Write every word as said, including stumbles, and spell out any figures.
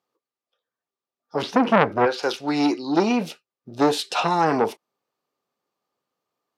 I was thinking of this as we leave this time of